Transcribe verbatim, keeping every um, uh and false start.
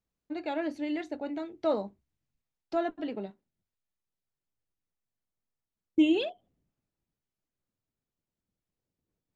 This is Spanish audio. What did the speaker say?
De que ahora los trailers te cuentan todo, toda la película. ¿Sí?